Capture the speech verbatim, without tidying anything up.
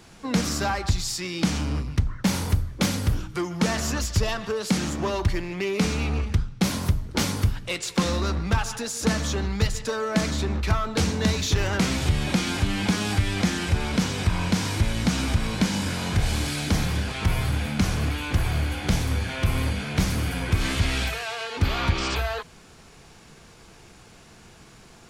The sight you see, the restless tempest has woken me. It's full of mass deception, misdirection, condemnation.